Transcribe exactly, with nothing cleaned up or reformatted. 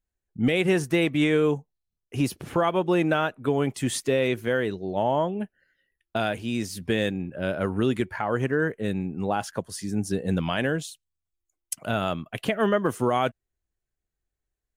made his debut. He's probably not going to stay very long. Uh, he's been a, a really good power hitter in the last couple seasons in the minors. Um, I can't remember if Rod